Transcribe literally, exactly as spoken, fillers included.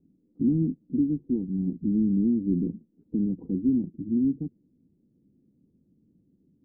Мы, безусловно, не имеем в виду, что необходимо изменить